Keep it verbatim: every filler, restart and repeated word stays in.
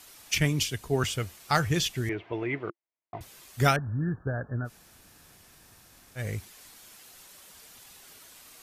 change the course of our history as believers. God used that in a way.